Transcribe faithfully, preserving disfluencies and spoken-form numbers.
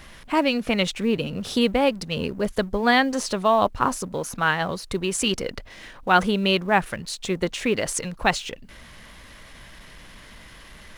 Having finished reading, he begged me, with the blandest of all possible smiles, to be seated, while he made reference to the treatise in question.